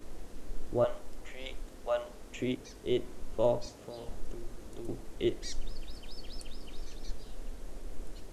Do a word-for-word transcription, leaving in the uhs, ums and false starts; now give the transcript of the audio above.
one three one three eight four four two two eight.